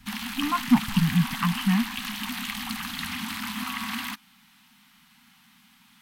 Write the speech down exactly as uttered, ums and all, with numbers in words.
You must not put it, Mister Asher.